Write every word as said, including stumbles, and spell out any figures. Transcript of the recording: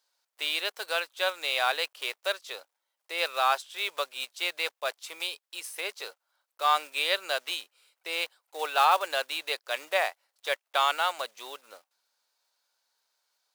तीरथगढ़ झरने आह्‌ले खेतर च ते राश्ट्री बगीचे दे पच्छमी हिस्से च कांगेर नदी ते कोलाब नदी दे कंढै चट्टानां मजूद न।